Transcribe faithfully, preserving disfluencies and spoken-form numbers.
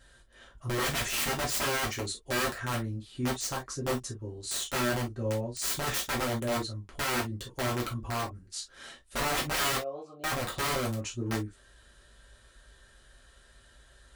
A line of shabby soldiers, all carrying huge sacks of eatables, stood at the doors, smashed the windows and poured into all the compartments, filling the rails and even climbing onto the roof.